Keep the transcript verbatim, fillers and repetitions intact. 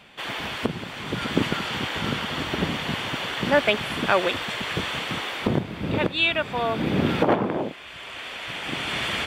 No thanks. Oh wait. You have beautiful